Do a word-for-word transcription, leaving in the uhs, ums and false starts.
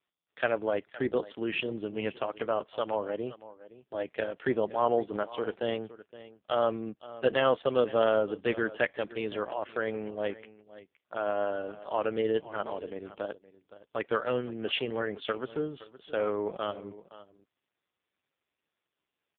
kind of like pre-built solutions, and we have talked about some already, like uh, pre-built models and that sort of thing. Um, but now some of uh, the bigger tech companies are offering like uh, automated, not automated, but like their own machine learning services. So um,